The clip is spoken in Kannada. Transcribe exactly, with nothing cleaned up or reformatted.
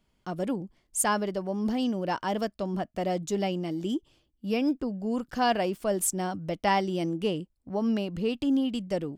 ಅವರು ಸಾವಿರದ ಒಂಬೈನೂರ ಅರವತ್ತೊಂಬತ್ತರ ಜುಲೈನಲ್ಲಿ ಎಂಟು ಗೂರ್ಖಾ ರೈಫಲ್ಸ್‌ನ ಬೆಟಾಲಿಯನ್‌ಗೆ ಒಮ್ಮೆ ಭೇಟಿ ನೀಡಿದ್ದರು.